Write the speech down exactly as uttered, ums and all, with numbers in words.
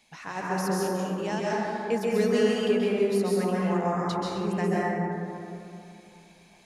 have with social media is really giving you so many more opportunities than